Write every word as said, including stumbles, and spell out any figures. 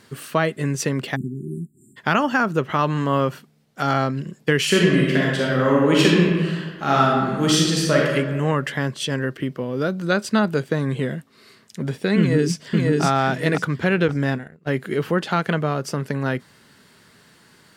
fight in the same category. I don't have the problem of um, there shouldn't be transgender, or we shouldn't, um, we should just like ignore transgender people. That that's not the thing here. The thing mm-hmm. is, is uh, in a competitive manner. Like if we're talking about something like